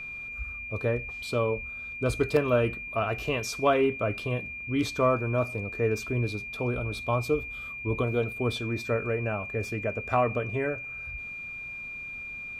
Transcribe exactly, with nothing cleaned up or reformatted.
Okay, so let's pretend like uh, I can't swipe, I can't restart or nothing. Okay, the screen is just totally unresponsive. We're going to go ahead and force a restart right now. Okay, so you got the power button here.